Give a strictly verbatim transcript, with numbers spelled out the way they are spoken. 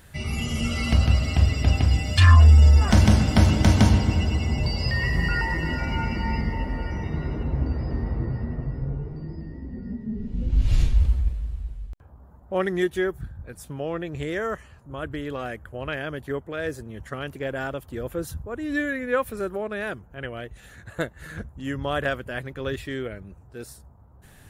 Morning YouTube, it's morning here. It might be like one A M at your place and you're trying to get out of the office. What are you doing in the office at one A M? Anyway, you might have a technical issue and this